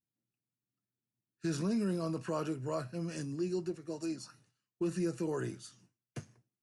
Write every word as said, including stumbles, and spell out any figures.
His lingering on the project brought him in legal difficulties with the authorities.